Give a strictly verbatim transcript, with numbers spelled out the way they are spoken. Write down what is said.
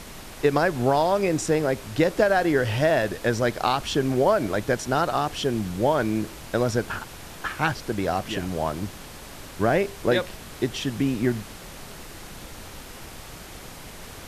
am I wrong in saying, like, get that out of your head as, like, option one? Like, that's not option one unless it ha has to be option yeah. one, right? Like, yep. it should be your...